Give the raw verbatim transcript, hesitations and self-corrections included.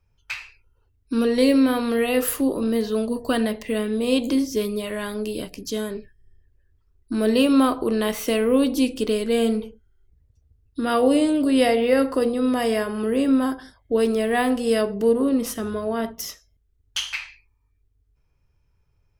Mlima mrefu umezungukwa na piramidi zenye rangi ya kijani. Mlima una theluji kileleni. Mawingu yaliyoko nyuma ya mlima wenye rangi ya buluu ni samawati.